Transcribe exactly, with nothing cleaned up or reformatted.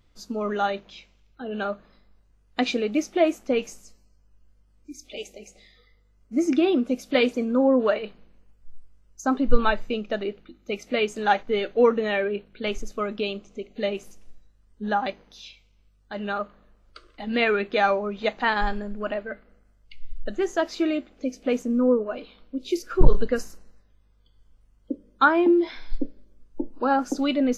It's more like, I don't know. Actually, this place takes... This place takes... This game takes place in Norway. Some people might think that it takes place in like the ordinary places for a game to take place. Like, I don't know, America or Japan and whatever. But this actually takes place in Norway, which is cool because I'm... Well, Sweden is